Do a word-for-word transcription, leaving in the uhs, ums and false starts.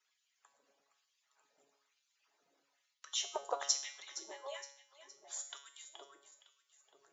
Почему как тебе вредно? Нет, нет, нет, сто, не сто, не сто.